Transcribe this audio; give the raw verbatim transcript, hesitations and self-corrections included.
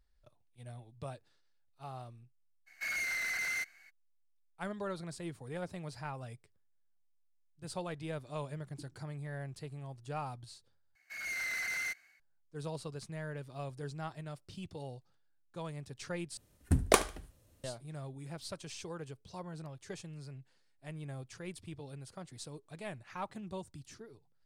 you know, but um, I remember what I was going to say before. The other thing was how, like, this whole idea of, oh, immigrants are coming here and taking all the jobs. There's also this narrative of there's not enough people going into trades. Yeah. You know, we have such a shortage of plumbers and electricians and, and, you know, tradespeople in this country. So, again, how can both be true?